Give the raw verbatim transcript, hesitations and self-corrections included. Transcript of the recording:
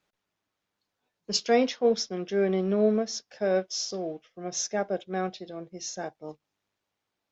The strange horseman drew an enormous curved sword from a scabbard mounted on his saddle.